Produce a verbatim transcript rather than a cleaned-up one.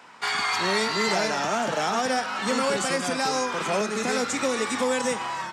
Sí, mira la garra. Ahora yo me voy para ese lado. Por favor, están los chicos del equipo verde.